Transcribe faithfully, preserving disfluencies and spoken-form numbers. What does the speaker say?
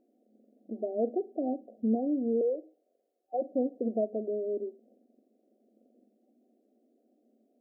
Да, это так, но есть о чем всегда поговорить.